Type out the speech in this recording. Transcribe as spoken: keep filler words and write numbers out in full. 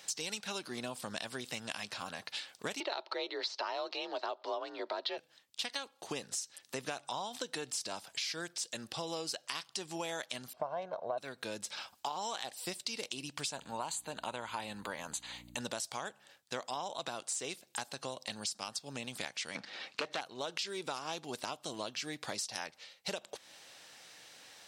It's Danny Pellegrino from Everything Iconic. Ready to upgrade your style game without blowing your budget? Check out Quince. They've got all the good stuff, shirts and polos, activewear, and fine leather goods, all at fifty to eighty percent less than other high-end brands. And the best part? They're all about safe, ethical, and responsible manufacturing. Get that luxury vibe without the luxury price tag. Hit up